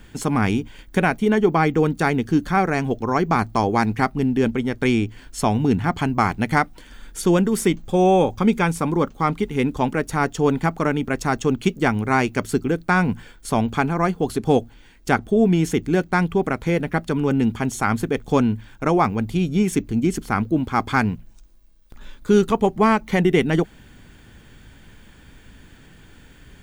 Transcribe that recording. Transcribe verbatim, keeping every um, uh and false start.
สมัยขณะที่นโยบายโดนใจเนี่ยคือค่าแรงหกร้อยบาทต่อวันครับเงินเดือนปริญญาตรี สองหมื่นห้าพัน บาทนะครับสวนดุสิตโพลเขามีการสำรวจความคิดเห็นของประชาชนครับกรณีประชาชนคิดอย่างไรกับศึกเลือกตั้งสองพันห้าร้อยหกสิบหกจากผู้มีสิทธิ์เลือกตั้งทั่วประเทศนะครับจำนวน หนึ่งพันสามสิบเอ็ด คนระหว่างวันที่ ยี่สิบถึงยี่สิบสาม กุมภาพันธ์คือเขาพบว่าแคนดิเดตนายก